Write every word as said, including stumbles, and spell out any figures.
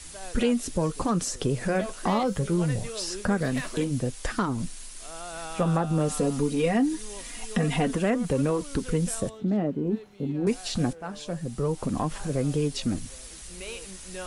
Prince Bolkonsky heard all the rumors current in the town from Mademoiselle Bourienne, and had read the note to Princess Mary in which Natasha had broken off her engagement.